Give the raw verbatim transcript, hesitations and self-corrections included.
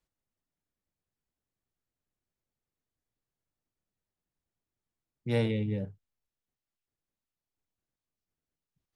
Iya, iya, iya.